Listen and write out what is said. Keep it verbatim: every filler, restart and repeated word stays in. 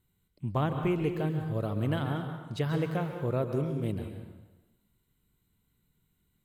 ᱵᱟᱨ ᱯᱮ ᱞᱮᱠᱟᱱ ᱦᱚᱨᱟ ᱢᱮᱱᱟᱜᱼᱟ, ᱡᱟᱦᱟᱸ ᱞᱮᱠᱟ ᱦᱚᱨᱟ ᱫᱚᱧ ᱢᱮᱱᱟ᱾